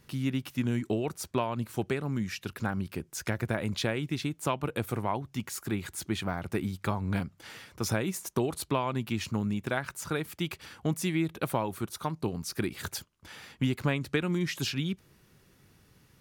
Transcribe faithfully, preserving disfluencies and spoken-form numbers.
Regierung die neue Ortsplanung von Beromüster genehmigt. Gegen den Entscheid ist jetzt aber eine Verwaltungsgerichtsbeschwerde eingegangen. Das heisst, die Ortsplanung ist noch nicht rechtskräftig und sie wird ein Fall für das Kantonsgericht. Wie die Gemeinde Beromüster schreibt,